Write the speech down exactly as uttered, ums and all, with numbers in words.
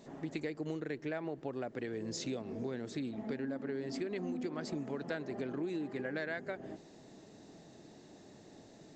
Viste que hay como un reclamo por la prevención. Bueno, sí, pero la prevención es mucho más importante que el ruido y que la laraca.